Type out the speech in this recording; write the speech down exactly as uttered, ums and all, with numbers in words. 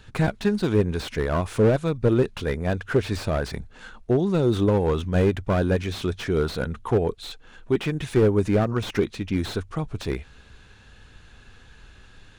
Captains of industry are forever belittling and criticizing all those laws made by legislatures and courts which interfere with the unrestricted use of property.